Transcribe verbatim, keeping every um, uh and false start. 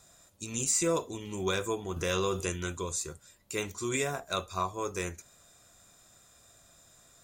Inició un nuevo modelo de negocio, que incluía el pago de entrada.